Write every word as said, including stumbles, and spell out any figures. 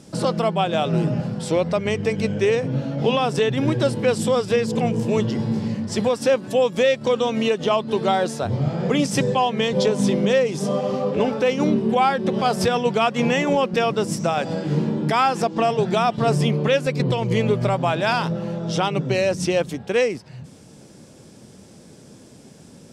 Não é só trabalhar, Luiz. O senhor também tem que ter o lazer. E muitas pessoas às vezes confundem. Se você for ver a economia de Alto Garça, principalmente esse mês, não tem um quarto para ser alugado em nenhum hotel da cidade. Casa para alugar para as empresas que estão vindo trabalhar, já no P S F três,